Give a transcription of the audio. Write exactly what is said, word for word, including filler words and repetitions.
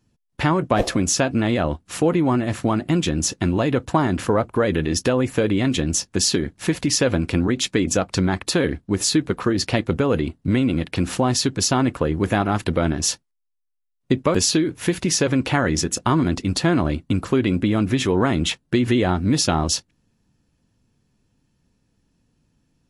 Powered by twin Saturn A L forty-one F one engines and later planned for upgraded as Delhi thirty engines, the S U fifty-seven can reach speeds up to Mach two with Super Cruise capability, meaning it can fly supersonically without afterburners. It boasts the S U fifty-seven carries its armament internally, including Beyond Visual Range (B V R) missiles,